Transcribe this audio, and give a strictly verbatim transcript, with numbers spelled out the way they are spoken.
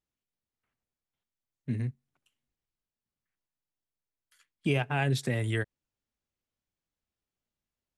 Hmm. Yeah, I understand your